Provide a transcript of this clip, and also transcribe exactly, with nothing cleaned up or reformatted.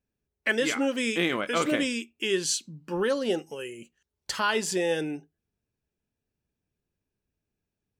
And this yeah. movie, anyway, this okay. movie is brilliantly ties in